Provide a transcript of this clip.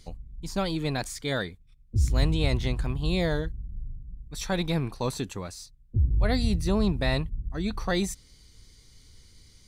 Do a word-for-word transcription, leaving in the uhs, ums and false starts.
He's not even that scary. Slendy Engine, come here. Let's try to get him closer to us. What are you doing, Ben? Are you crazy?